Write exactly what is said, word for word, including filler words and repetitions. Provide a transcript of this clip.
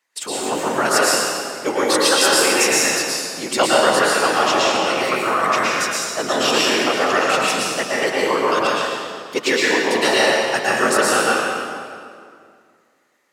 To a former president, it works just the way it says. You tell the president how much you should pay for your insurance, and they'll show you other options that fit your budget. Get your short to debt at the president.